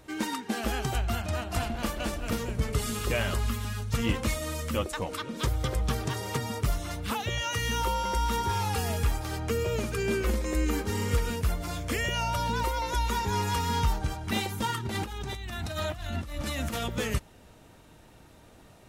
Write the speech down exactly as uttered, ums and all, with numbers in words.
down beat dot com.